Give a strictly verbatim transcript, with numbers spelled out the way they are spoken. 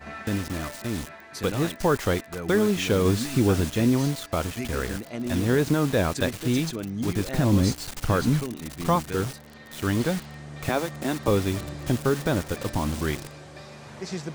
is now seen. But his portrait clearly shows he was a genuine Scottish Terrier, and there is no doubt that he, with his kennelmates Carton, Crofter, Syringa, Cavac, and Posey, conferred benefit upon the breed. This is the